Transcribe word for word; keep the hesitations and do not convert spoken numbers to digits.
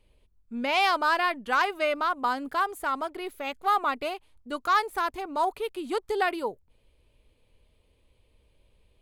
મેં અમારા ડ્રાઈવવેમાં બાંધકામ સામગ્રી ફેંકવા માટે દુકાન સાથે મૌખિક યુદ્ધ લડ્યું.